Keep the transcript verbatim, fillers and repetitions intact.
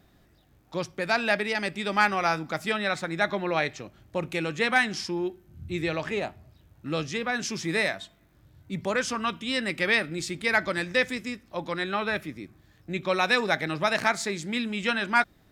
Cospedal le habría metido mano a la educación y a la sanidad como lo ha hecho, porque lo lleva en su ideología, los lleva en sus ideas. Y por eso no tiene que ver ni siquiera con el déficit o con el no déficit, ni con la deuda que nos va a dejar seis mil millones más